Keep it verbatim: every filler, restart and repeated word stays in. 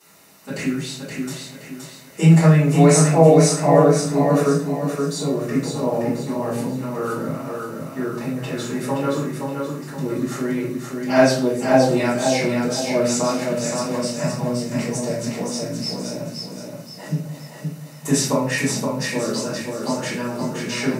appears, appears, appears. Incoming voice calls, calls, offered, offered. So when people call, people call our phone number, uh, your payment text free phone number, phone number, completely free, free. As with as we have, as we have, as we have, dysfunction, dysfunction, functionality should